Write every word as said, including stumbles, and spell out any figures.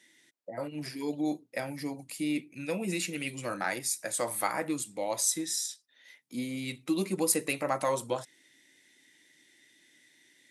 É um jogo é um jogo que não existe inimigos normais, é só vários bosses, e tudo que você tem pra matar os boss